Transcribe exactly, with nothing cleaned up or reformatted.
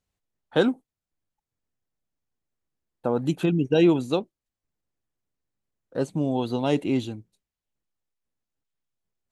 حلو. طب اديك فيلم زيه بالظبط، اسمه ذا نايت ايجنت.